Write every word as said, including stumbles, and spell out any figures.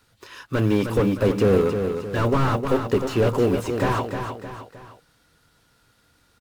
มันมีคนไปเจอแล้วว่าพบติดเชื้อโควิด สิบเก้า